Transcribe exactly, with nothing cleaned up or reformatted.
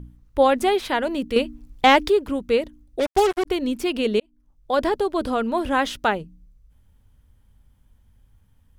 পর্যায় সারণিতে একই গ্রুপের ওপর হতে নিচে গেলে অধাতব ধর্ম হ্রাস পায়।